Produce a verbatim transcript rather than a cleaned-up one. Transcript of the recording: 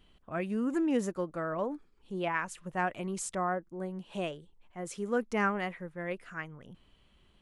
"Are you the musical girl?" he asked without any startling hey, as he looked down at her very kindly.